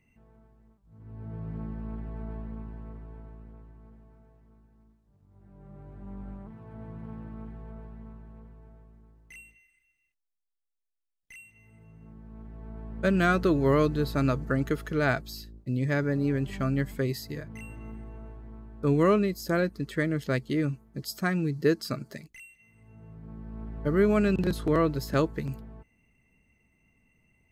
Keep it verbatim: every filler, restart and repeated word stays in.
But now the world is on the brink of collapse, and you haven't even shown your face yet. The world needs talented trainers like you. It's time we did something. Everyone in this world is helping.